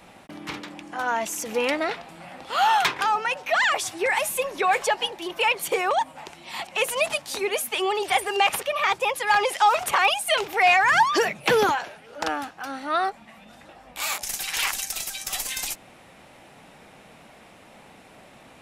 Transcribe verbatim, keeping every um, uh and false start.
Uh, Savannah? Oh my gosh! You're a Senor Jumping Bee Bear too? Isn't it the cutest thing when he does the Mexican hat dance around his own tiny sombrero? uh, uh-huh.